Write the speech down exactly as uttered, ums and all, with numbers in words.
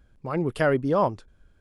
Mine would carry beyond.